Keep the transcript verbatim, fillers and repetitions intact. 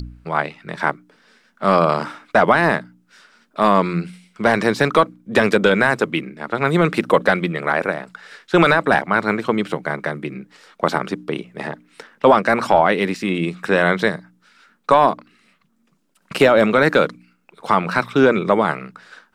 ไว้นะครับเอ่อแต่ว่าเอ่อแบรนด์ Tencent ก็ยังจะเดินหน้าจะบินนะครับทั้งที่มันผิดกฎการบินอย่างร้ายแรงซึ่งมันน่าแปลกมากทั้งที่เขามีประสบการณ์การบินกว่าสามสิบปีนะฮะระหว่างการขอ เอ ที ซี Clearance เนี่ยก็ เค แอล เอ็ม ก็ได้เกิดความคลาดเคลื่อนระหว่าง